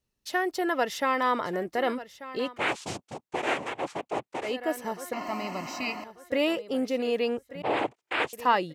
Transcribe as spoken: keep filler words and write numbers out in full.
पञ्चाशन् वर्षाणाम् अनन्तरं एकैकसहस्रतमे वर्षे प्रे इंजीनियरिङ्ग् स्थायि